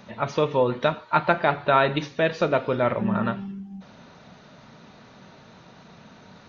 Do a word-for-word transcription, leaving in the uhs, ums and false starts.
a sua volta, attaccata e dispersa da quella romana.